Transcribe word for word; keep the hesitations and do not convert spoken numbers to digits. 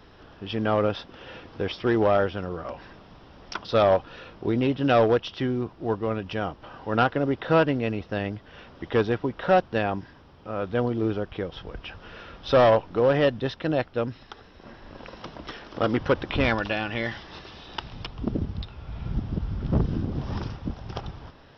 As you notice, there's three wires in a row. So we need to know which two we're going to jump. We're not going to be cutting anything, because if we cut them, uh, then we lose our kill switch. So go ahead, disconnect them. Let me put the camera down here.